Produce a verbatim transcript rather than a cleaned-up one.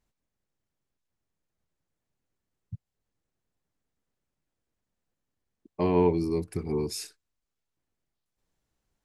اه بالظبط خلاص.